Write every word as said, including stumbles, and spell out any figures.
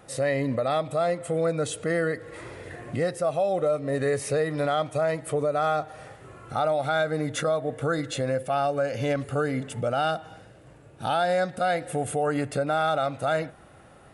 saying, but I'm thankful when the Spirit gets a hold of me this evening. I'm thankful that I I don't have any trouble preaching if I let Him preach. But I I am thankful for you tonight. I'm thankful